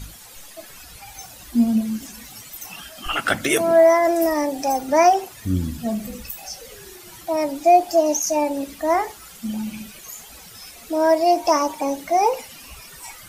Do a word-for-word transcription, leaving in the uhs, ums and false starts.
కట్టి డెబ్బై రద్దు చేశాక మోరీ తాతకు